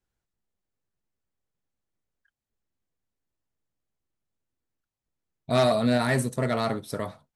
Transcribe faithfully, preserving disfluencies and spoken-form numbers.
اه انا عايز اتفرج على عربي بصراحه.